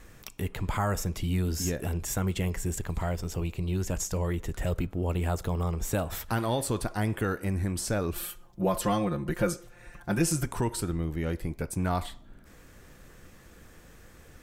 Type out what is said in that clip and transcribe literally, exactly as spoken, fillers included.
a comparison to use, yeah. and Sammy Jenkins is the comparison, so he can use that story to tell people what he has going on himself, and also to anchor in himself what's wrong with him. Because, and this is the crux of the movie, I think, that's not